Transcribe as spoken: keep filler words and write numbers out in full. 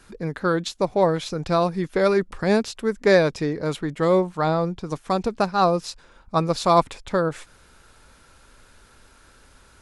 encouraged the horse until he fairly pranced with gaiety as we drove round to the front of the house on the soft turf.